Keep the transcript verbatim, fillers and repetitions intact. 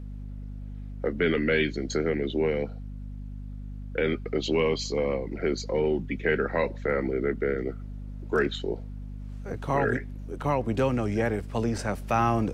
have been amazing to him as well. And as well as um, his old Decatur Hawk family, they've been graceful. Uh, Carl, we, Carl, we don't know yet if police have found